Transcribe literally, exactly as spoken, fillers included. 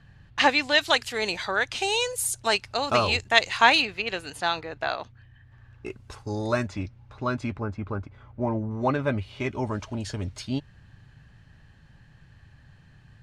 Have you lived like through any hurricanes? Like, oh, the oh. U that high U V doesn't sound good though. It, plenty, plenty, plenty, plenty. When one of them hit over in twenty seventeen.